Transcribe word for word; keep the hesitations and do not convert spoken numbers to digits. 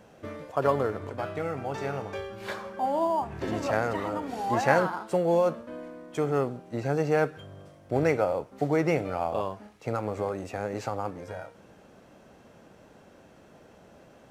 夸张的是什么？就把钉儿磨尖了嘛。哦，以前什么？以前中国就是以前这些不那个不规定，你知道吧？嗯、听他们说，以前一上场比赛，